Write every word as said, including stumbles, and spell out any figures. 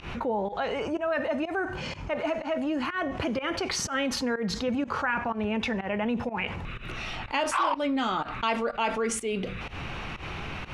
cool. Uh, you know, have, have you ever, have, have, have you had pedantic science nerds give you crap on the internet at any point? Absolutely not. I've, re- I've received